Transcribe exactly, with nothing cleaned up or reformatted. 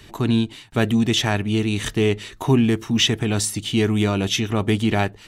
کنی و دود چربی ریخته کل پوش پلاستیکی روی آلاچیق را بگیرد